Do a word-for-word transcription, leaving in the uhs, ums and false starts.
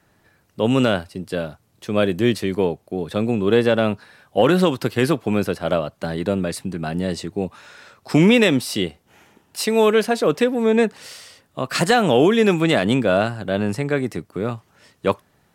너무나 진짜 주말이 늘 즐거웠고 전국 노래자랑 어려서부터 계속 보면서 자라왔다 이런 말씀들 많이 하시고 국민 엠씨 칭호를 사실 어떻게 보면은 어, 가장 어울리는 분이 아닌가라는 생각이 듣고요. 역